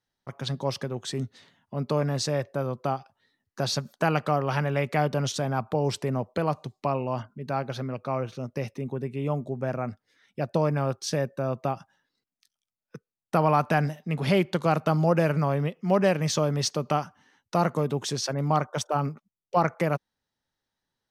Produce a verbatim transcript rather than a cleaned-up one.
Markkasen kosketuksiin. On toinen se, että tota, tässä, tällä kaudella hänelle ei käytännössä enää postiin ole pelattu palloa, mitä aikaisemmilla kaudella tehtiin kuitenkin jonkun verran. Ja toinen on se, että tota, tavallaan tämän niin kuin heittokartan modernisoimista tota, tarkoituksissa, niin Markkasta on parkkeerattu